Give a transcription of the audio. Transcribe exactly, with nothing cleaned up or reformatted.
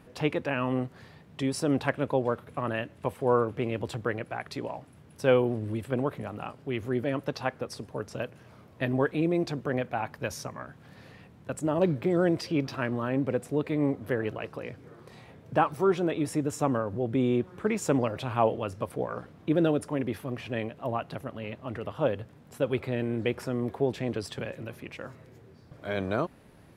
take it down, do some technical work on it before being able to bring it back to you all. So we've been working on that. We've revamped the tech that supports it, and we're aiming to bring it back this summer. That's not a guaranteed timeline, but it's looking very likely. That version that you see this summer will be pretty similar to how it was before, even though it's going to be functioning a lot differently under the hood, so that we can make some cool changes to it in the future. And now?